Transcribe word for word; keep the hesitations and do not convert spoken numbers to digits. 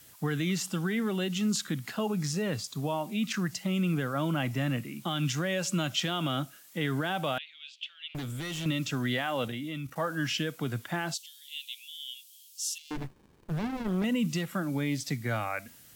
where these three religions could coexist while each retaining their own identity. Andreas Nachama, a rabbi who is turning the vision into reality in partnership with a pastor and imam, said, "There are many different ways to God.